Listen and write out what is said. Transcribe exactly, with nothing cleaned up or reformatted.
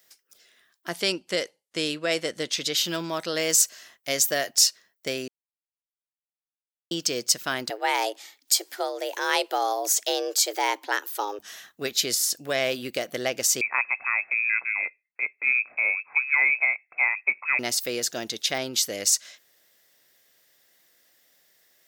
I think that the way that the traditional model is, is that the needed to find a way to pull the eyeballs into their platform, which is where you get the legacy. N S V is going to change this.